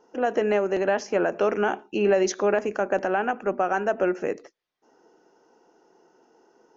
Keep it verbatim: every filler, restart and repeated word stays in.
l'Ateneu de Gràcia la Torna i la discogràfica catalana Propaganda pel Fet.